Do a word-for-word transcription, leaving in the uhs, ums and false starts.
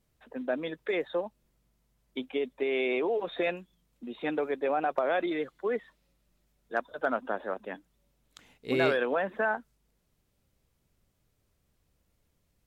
setenta mil pesos y que te usen diciendo que te van a pagar y después la plata no está, Sebastián. Una eh... vergüenza.